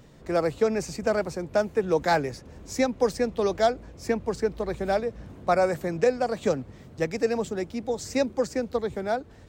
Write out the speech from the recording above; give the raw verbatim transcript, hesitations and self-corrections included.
Que la región necesita representantes locales, cien por ciento local, cien por ciento regionales, para defender la región. Y aquí tenemos un equipo cien por ciento regional